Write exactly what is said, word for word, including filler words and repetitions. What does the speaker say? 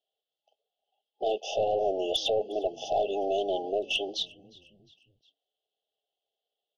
Nightfall and the assortment of fighting men and merchants.